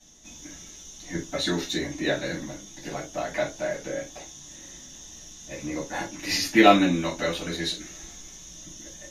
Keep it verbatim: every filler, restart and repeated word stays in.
hyppäsi just siihen tielle ja piti laittaa kättä eteen. Että, et niinku, siis tilannenopeus oli siis